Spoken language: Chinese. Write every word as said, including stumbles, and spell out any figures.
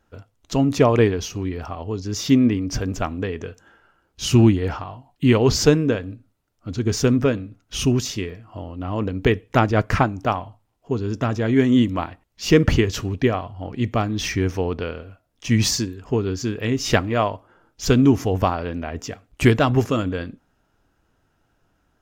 宗教类的书也好，或者是心灵成长类的书也好，由僧人、呃、这个身份书写、哦、然后能被大家看到，或者是大家愿意买，先撇除掉、哦、一般学佛的居士，或者是诶想要深入佛法的人来讲，绝大部分的人